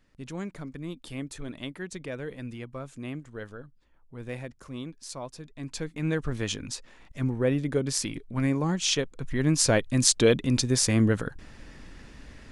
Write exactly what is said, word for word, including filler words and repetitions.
The joined company came to an anchor together in the above-named river, where they had cleaned, salted, and took in their provisions, and were ready to go to sea, when a large ship appeared in sight and stood into the same river.